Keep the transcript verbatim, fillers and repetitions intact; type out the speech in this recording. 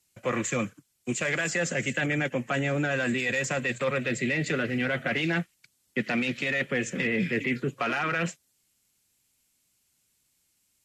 corrupción. Muchas gracias. Aquí también me acompaña una de las lideresas de Torres del Silencio, la señora Karina, que también quiere pues eh, decir sus palabras.